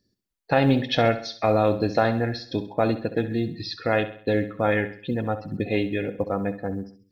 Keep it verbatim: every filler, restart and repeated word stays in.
Timing charts allow designers to qualitatively describe the required kinematic behavior of a mechanism.